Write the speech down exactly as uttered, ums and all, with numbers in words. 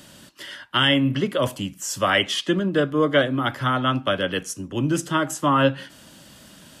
Ein Blick auf die Zweitstimmen der Bürger im Agrarland bei der letzten Bundestagswahl.